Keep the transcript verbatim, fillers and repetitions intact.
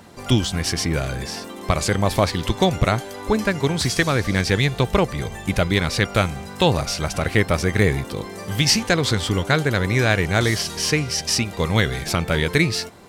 tus necesidades. Para hacer más fácil tu compra, cuentan con un sistema de financiamiento propio y también aceptan todas las tarjetas de crédito. Visítalos en su local de la avenida Arenales seiscientos cincuenta y nueve, Santa Beatriz,